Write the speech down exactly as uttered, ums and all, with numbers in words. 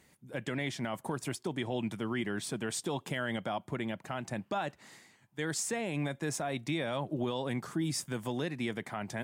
a donation. Now, of course, they're still beholden to the readers, so they're still caring about putting up content, but they're saying that this idea will increase the validity of the content.